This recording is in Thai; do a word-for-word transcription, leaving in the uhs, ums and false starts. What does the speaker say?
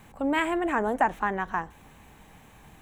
คุณแม่ให้มาถามเรื่องจัดฟันนะคะ